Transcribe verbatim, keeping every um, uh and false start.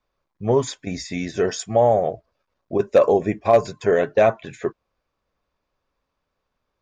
Most species are small, with the ovipositor adapted for